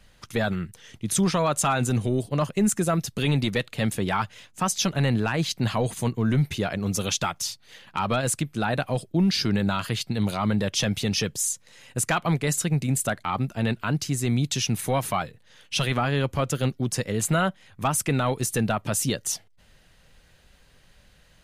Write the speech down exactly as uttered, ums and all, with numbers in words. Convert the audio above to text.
werden. Die Zuschauerzahlen sind hoch und auch insgesamt bringen die Wettkämpfe ja fast schon einen leichten Hauch von Olympia in unsere Stadt. Aber es gibt leider auch unschöne Nachrichten im Rahmen der Championships. Es gab am gestrigen Dienstagabend einen antisemitischen Vorfall. Charivari-Reporterin Ute Elsner, was genau ist denn da passiert?